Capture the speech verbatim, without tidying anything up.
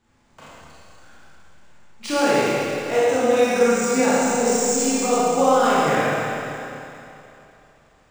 Джой, это мои друзья, спасибо, Ваня.